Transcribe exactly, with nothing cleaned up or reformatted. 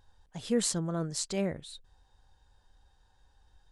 I hear someone on the stairs.